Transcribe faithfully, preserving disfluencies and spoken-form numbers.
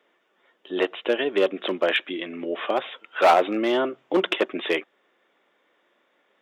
Letztere werden zum Beispiel in Mofas, Rasenmähern und Kettensägen